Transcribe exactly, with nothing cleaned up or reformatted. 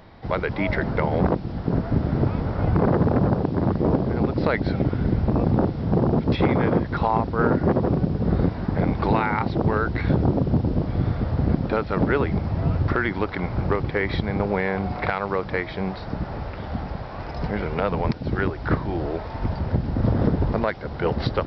by the Dietrich Dome. And it looks like some patinted copper and glass work. It does a really pretty looking rotation in the wind, counter rotations. Here's another one that's really cool. I'd like to build stuff